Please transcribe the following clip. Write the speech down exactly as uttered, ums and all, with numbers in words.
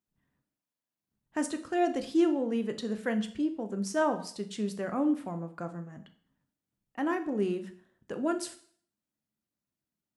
has declared that he will leave it to the French people themselves to choose their own form of government. And I believe that once